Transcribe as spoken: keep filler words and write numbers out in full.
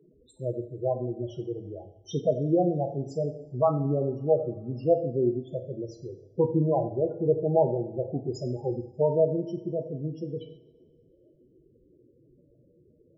w sprawie pożaru naszego regionu. Przekazujemy na ten cel dwa miliony złotych z budżetu województwa podlaskiego. To pieniądze, które pomogą w zakupie samochodów pożarniczych i ratowniczych